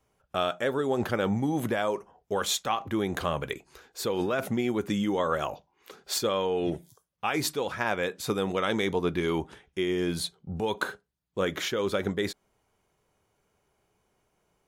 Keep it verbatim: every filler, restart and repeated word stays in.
uh, everyone kind of moved out or stopped doing comedy. So left me with the U R L. So I still have it. So then what I'm able to do is book like shows I can basically